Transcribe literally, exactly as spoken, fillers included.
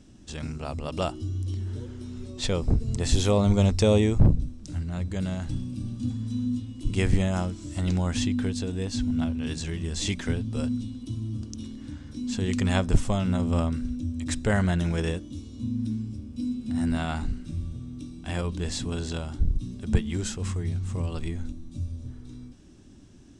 blah blah blah. So this is all I'm gonna tell you. I'm not gonna give you out any more secrets of this. Well, not that it's really a secret, but so you can have the fun of um, experimenting with it. And uh, I hope this was uh, a bit useful for you, for all of you.